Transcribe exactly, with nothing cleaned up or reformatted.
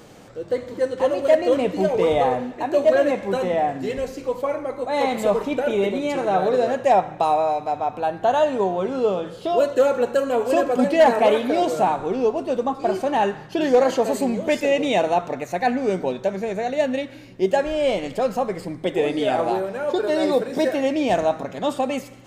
Estáis puteando todo. A mí también me putean. A mí también me putean. Lleno de psicofármacos. Bueno, hippie de mierda, boludo. ¿No te va a plantar algo, boludo? Yo. Vos te vas a plantar una buena patada. Son puteadas cariñosas, boludo. Vos te lo tomás personal. Yo le digo, Rayo, sos un pete de mierda. Porque sacás Luden cuando te estás pensando que sacás Leandri. Y está bien, el chabón sabe que es un pete de mierda. Yo te digo pete de mierda porque no sabés